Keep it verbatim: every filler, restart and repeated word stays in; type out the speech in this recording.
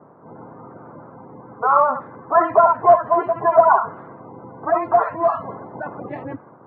Now, bring back what we can do. Bring back what.